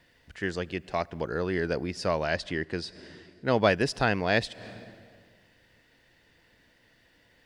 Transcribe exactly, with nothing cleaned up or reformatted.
temperatures like you talked about earlier that we saw last year, because, you know, by this time last year,